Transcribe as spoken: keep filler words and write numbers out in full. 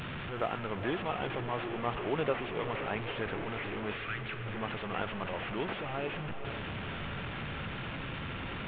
Das oder andere Bild mal einfach mal so gemacht, ohne dass ich irgendwas eingestellt habe, ohne dass ich irgendwas gemacht habe, sondern einfach mal drauf loszuhalten.